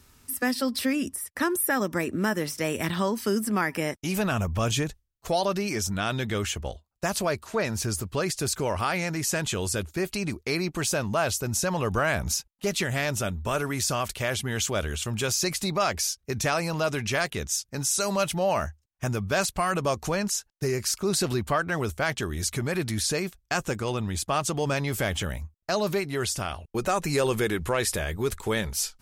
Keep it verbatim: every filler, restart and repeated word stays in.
special treats. Come celebrate Mother's Day at Whole Foods Market. Even on a budget, quality is non-negotiable. That's why Quince is the place to score high-end essentials at fifty to eighty percent less than similar brands. Get your hands on buttery soft cashmere sweaters from just sixty bucks, Italian leather jackets, and so much more. And the best part about Quince, they exclusively partner with factories committed to safe, ethical, and responsible manufacturing. Elevate your style without the elevated price tag with Quince.